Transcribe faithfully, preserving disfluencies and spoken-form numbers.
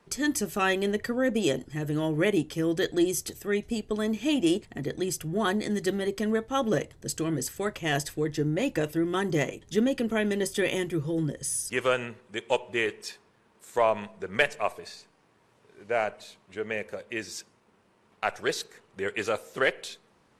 intensifying in the Caribbean, having already killed at least three people in Haiti and at least one in the Dominican Republic. The storm is forecast for Jamaica through Monday. Jamaican Prime Minister Andrew Holness. Given the update from the Met Office that Jamaica is at risk, there is a threat